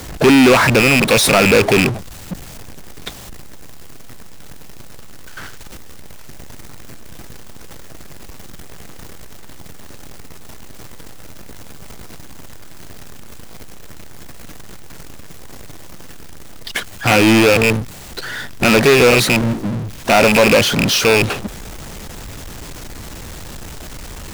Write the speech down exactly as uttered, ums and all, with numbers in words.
كل واحدة منهم بتأثر على الباقي كله. حقيقة انا كده اصلا تعرف برضه عشان الشغل